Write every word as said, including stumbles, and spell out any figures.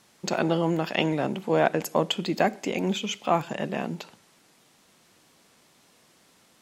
unter anderem nach England, wo er als Autodidakt die englische Sprache erlernt.